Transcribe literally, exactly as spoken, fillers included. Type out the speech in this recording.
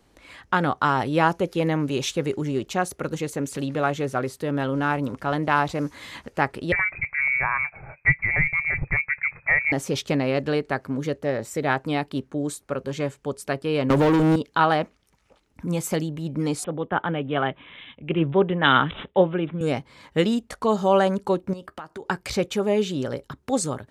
Ano, a já teď jenom ještě využiju čas, protože jsem slíbila, že zalistujeme lunárním kalendářem, tak já... dnes ještě nejedli, tak můžete si dát nějaký půst, protože v podstatě je novoluní, ale mně se líbí dny sobota a neděle, kdy vodnář ovlivňuje lýtko, holeň, kotník, patu a křečové žíly. A pozor,